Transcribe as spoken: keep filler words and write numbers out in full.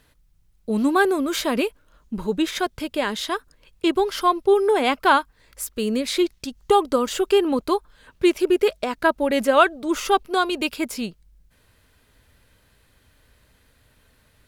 অনুমান অনুসারে ভবিষ্যৎ থেকে আসা এবং সম্পূর্ণ একা স্পেনের সেই টিকটক দর্শকের মতো পৃথিবীতে একা পড়ে যাওয়ার দুঃস্বপ্ন আমি দেখেছি।